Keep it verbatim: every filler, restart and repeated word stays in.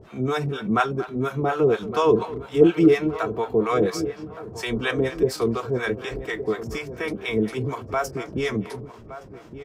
No es mal, no es malo del todo, y el bien tampoco lo es. Simplemente son dos energías que coexisten en el mismo espacio y tiempo.